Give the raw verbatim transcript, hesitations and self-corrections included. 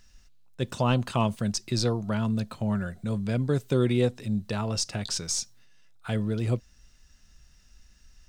The Climb Conference is around the corner, November thirtieth in Dallas, Texas. I really hope